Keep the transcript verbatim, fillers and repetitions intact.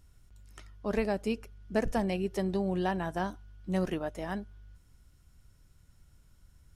Horregatik, bertan egiten dugun lana da, neurri batean.